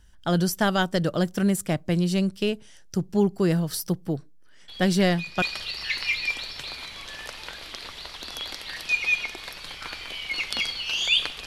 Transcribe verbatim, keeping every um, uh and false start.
ale dostáváte do elektronické peněženky tu půlku jeho vstupu. Takže pak...